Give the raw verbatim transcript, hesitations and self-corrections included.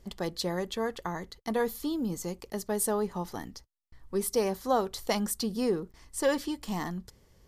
by Jared George Art, and our theme music is by Zoe Hovland. We stay afloat thanks to you, so if you can,